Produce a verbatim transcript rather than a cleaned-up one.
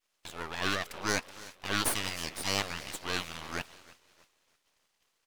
So how you have to work, how you see the exam is where you